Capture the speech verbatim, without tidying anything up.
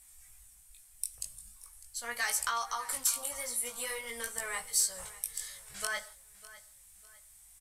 Sorry guys, I'll I'll continue this video in another episode, but